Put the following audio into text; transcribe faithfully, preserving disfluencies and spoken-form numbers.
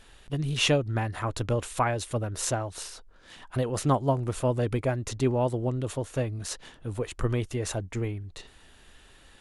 Then he showed men how to build fires for themselves, and it was not long before they began to do all the wonderful things of which Prometheus had dreamed.